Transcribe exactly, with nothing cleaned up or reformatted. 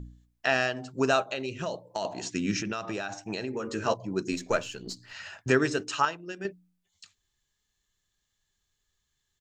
and without any help. Obviously, you should not be asking anyone to help you with these questions. There is a time limit